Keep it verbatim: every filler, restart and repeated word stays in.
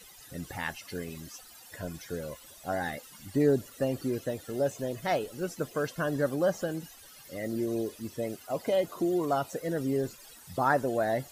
and patch dreams come true. Alright, dude, thank you, thanks for listening. Hey, if this is the first time you've ever listened, and you, you think, okay, cool, lots of interviews. By the way,